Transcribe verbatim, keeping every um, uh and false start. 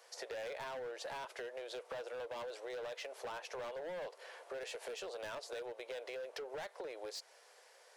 Today, hours after news of President Obama's re-election flashed around the world, British officials announced they will begin dealing directly with